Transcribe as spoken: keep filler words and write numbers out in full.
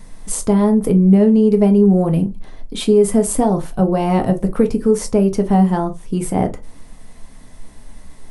stands in no need of any warning. She is herself aware of the critical state of her health, he said.